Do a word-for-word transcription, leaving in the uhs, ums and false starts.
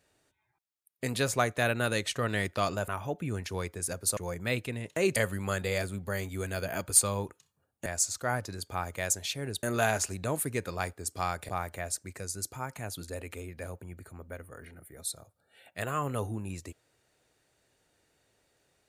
And just like that, another extraordinary thought left. I hope you enjoyed this episode. Enjoy making it every Monday as we bring you another episode. Yeah, subscribe to this podcast and share this. And lastly, don't forget to like this podcast because this podcast was dedicated to helping you become a better version of yourself. And I don't know who needs to